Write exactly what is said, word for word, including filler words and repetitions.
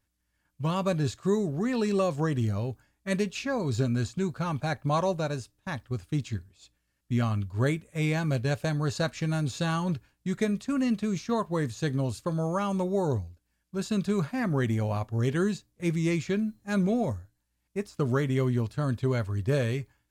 Bob and his crew really love radio, and it shows in this new compact model that is packed with features. Beyond great A M and F M reception and sound, you can tune into shortwave signals from around the world, listen to ham radio operators, aviation, and more. It's the radio you'll turn to every day,